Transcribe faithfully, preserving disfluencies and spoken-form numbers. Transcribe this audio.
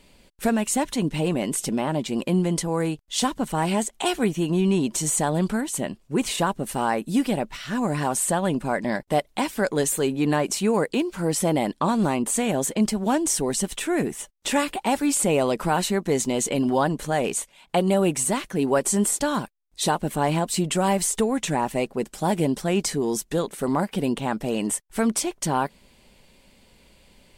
From accepting payments to managing inventory, Shopify has everything you need to sell in person. With Shopify, you get a powerhouse selling partner that effortlessly unites your in-person and online sales into one source of truth. Track every sale across your business in one place and know exactly what's in stock. Shopify helps you drive store traffic with plug-and-play tools built for marketing campaigns from TikTok